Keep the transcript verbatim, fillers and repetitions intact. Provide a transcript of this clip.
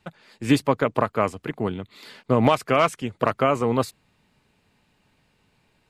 Здесь пока проказа, прикольно. Маска Аски, проказа, у нас